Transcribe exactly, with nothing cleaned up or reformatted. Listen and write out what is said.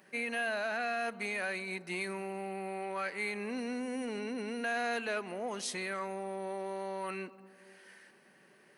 بأيد وإنا لموسعون